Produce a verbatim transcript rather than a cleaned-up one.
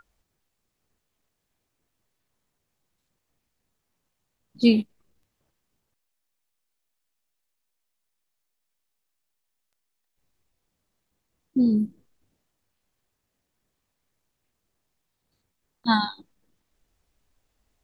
जी। हम्म। हाँ।